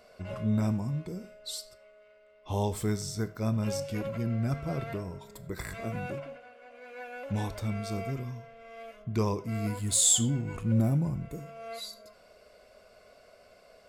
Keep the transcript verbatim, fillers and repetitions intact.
نمانده است. حافظ ز غم از گریه نپرداخت به خنده. ماتم زده را داعیه سور نمانده است.